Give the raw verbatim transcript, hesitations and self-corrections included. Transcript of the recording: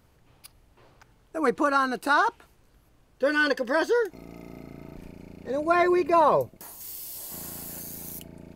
Then we put on the top, turn on the compressor, and away we go.